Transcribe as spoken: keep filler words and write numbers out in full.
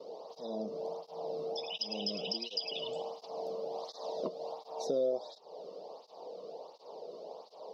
Um, and that be it. So